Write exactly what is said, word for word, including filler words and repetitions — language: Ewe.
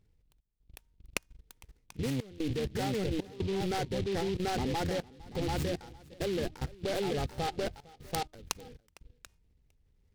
Mílíọ̀nù ɖeka ƒe na ɖeka na mama ɖe kɔma ɖe ele akpe alafa fa eve.